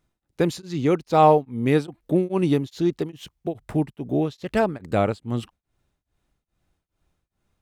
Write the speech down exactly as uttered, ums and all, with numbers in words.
تٔمۍ سٕنٛز یٔڈ ژاو میژِ کوٗن ییٚمہِ سۭتۍ تٔمِس پۄپھ پھُٹ تہٕ گوس سٮ۪ٹھاہ مٮ۪قدارس منٛز